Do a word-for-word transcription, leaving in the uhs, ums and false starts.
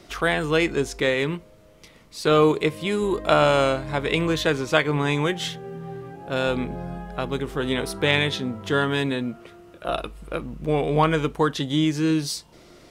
translate this game. So if you uh, have English as a second language, um, I'm looking for, you know, Spanish and German and uh, one of the Portugueses,